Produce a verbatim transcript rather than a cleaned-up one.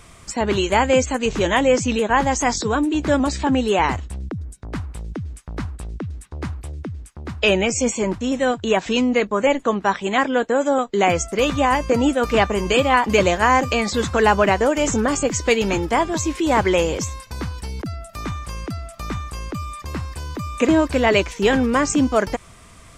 habilidades adicionales y ligadas a su ámbito más familiar. En ese sentido, y a fin de poder compaginarlo todo, la estrella ha tenido que aprender a delegar en sus colaboradores más experimentados y fiables. Creo que la lección más importante